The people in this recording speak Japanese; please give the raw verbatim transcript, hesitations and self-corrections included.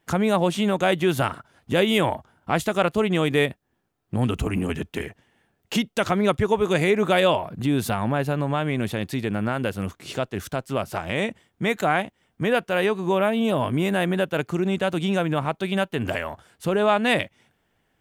紙が欲しいのかい、じゅうさん。じゃあいいよ、明日から取りにおいで。なんだ取りにおいでって、切った紙がぴょこぴょこ減るかよ。じゅうさん、お前さんのマミーの下についてるのはなんだい、その光ってるふたつはさ。え目かい？目だったらよくご覧よ。見えない目だったらくる抜いた後銀紙の貼っときになってんだよ。それはね、